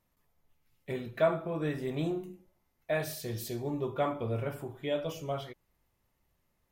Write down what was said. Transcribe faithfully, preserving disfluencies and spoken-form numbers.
El campo de Jenin es el segundo campo de refugiados más grande.